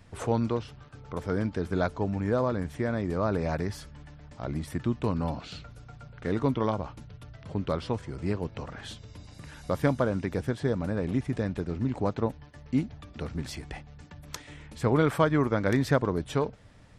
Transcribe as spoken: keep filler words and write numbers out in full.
fondos procedentes de la Comunidad Valenciana y de Baleares al Instituto Noos, que él controlaba, junto al socio Diego Torres. Lo hacían para enriquecerse de manera ilícita entre dos mil cuatro y dos mil siete. Según el fallo, Urdangarín se aprovechó